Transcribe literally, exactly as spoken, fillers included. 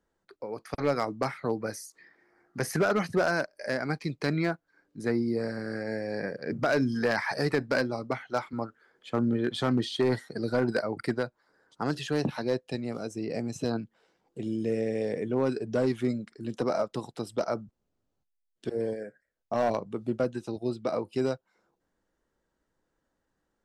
واتفرج على البحر وبس. بس بقى رحت بقى آه، اماكن تانية زي آه، بقى الحتت بقى اللي على البحر الاحمر، شرم شرم الشيخ، الغردقه او كده. عملت شويه حاجات تانية بقى زي ايه مثلا، ال- اللي هو الدايفنج، اللي انت بقى بتغطس بقى ب... اه ب- ببدله الغوص بقى وكده.